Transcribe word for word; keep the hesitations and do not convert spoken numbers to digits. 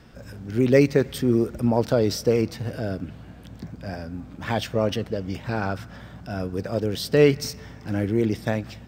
Related to a multi-state um, um, hatch project that we have uh, with other states, and I really thank